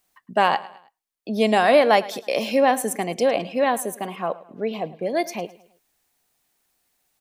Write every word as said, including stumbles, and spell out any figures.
But, you know, like who else is going to do it, and who else is going to help rehabilitate